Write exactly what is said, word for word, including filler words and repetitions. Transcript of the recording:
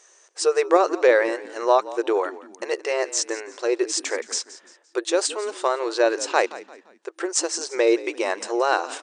So they brought the bear in and locked the door, and it danced and played its tricks. But just when the fun was at its height, the princess's maid began to laugh.